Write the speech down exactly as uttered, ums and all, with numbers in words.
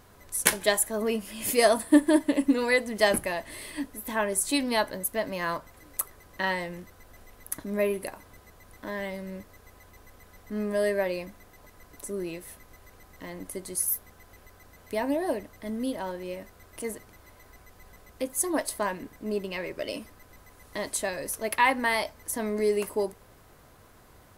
of Jessica, leave me field. In the words of Jessica, this town has chewed me up and spit me out. Um, I'm ready to go. I'm, I'm really ready to leave and to just be on the road and meet all of you, because it's so much fun meeting everybody at shows. Like, I've met some really cool